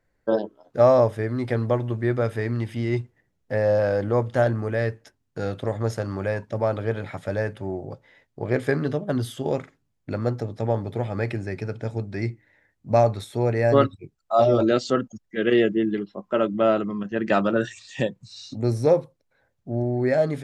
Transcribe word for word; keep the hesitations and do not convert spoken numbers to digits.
فاهم. اه فاهمني، كان برضو بيبقى فاهمني فيه ايه، آه اللي هو بتاع المولات. آه تروح مثلا مولات طبعا غير الحفلات و... وغير فاهمني طبعا الصور. لما انت طبعا بتروح اماكن زي كده بتاخد ايه بعض الصور صور. يعني. ايوه، اللي اه هي الصور التذكاريه دي اللي بتفكرك بقى لما ترجع بلدك تاني. بالظبط. ويعني